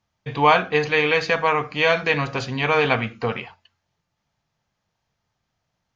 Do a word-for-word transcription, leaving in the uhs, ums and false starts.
Actual es la iglesia parroquial de Nuestra Señora de la Victoria.